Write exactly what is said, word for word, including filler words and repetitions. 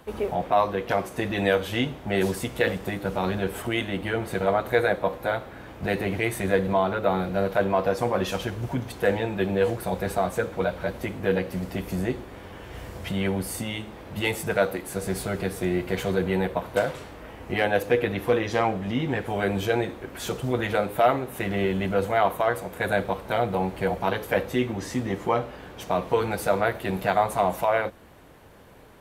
Okay. On parle de quantité d'énergie, mais aussi qualité. Tu as parlé de fruits et légumes. C'est vraiment très important d'intégrer ces aliments-là dans, dans notre alimentation pour aller chercher beaucoup de vitamines, de minéraux qui sont essentiels pour la pratique de l'activité physique. Puis aussi, bien s'hydrater. Ça, c'est sûr que c'est quelque chose de bien important. Et il y a un aspect que des fois les gens oublient, mais pour une jeune, surtout pour des jeunes femmes, c'est les, les besoins en fer sont très importants. Donc, on parlait de fatigue aussi, des fois. Je ne parle pas nécessairement qu'il y a une carence en fer.